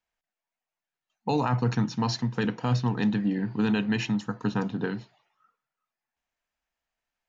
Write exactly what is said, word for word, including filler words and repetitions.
All applicants must complete a personal interview with an admissions representative.